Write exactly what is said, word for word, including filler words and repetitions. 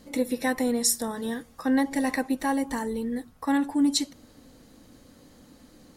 elettrificata in Estonia, connette la capitale Tallinn con alcune città.